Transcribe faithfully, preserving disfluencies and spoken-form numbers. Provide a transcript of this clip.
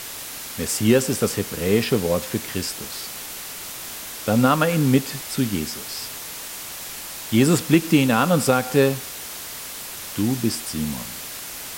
Messias ist das hebräische Wort für Christus. Dann nahm er ihn mit zu Jesus. Jesus blickte ihn an und sagte: Du bist Simon,